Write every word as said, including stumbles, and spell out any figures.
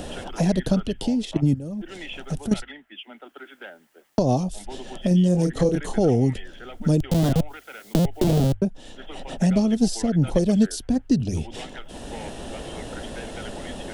I had a complication, you know. At first, off, and then I caught a cold. My and all of a sudden, quite unexpectedly,